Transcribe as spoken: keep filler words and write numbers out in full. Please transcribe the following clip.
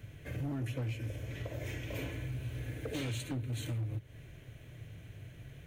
More obsession. What a stupid son of a...